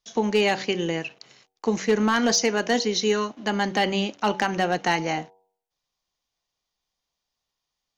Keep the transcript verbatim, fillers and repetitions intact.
respongué a Hitler, confirmant la seva decisió de mantenir el camp de batalla.